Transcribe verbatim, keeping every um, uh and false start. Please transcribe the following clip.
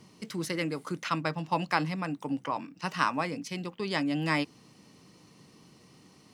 ถูเสร็จอย่างเดียวคือทำไปพร้อมๆกันให้มันกลมกล่อมถ้าถามว่าอย่างเช่นยกตัวอย่างยังไง